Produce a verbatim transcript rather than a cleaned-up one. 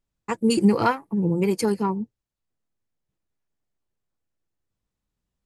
Ác mịn nữa, ông có muốn cái đấy chơi không?